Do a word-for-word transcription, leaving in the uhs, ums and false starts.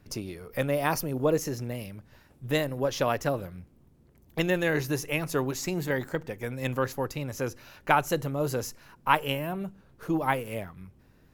to you, and they ask me, what is his name? Then what shall I tell them? And then there's this answer which seems very cryptic. And in verse fourteen, it says, God said to Moses, I am who I am.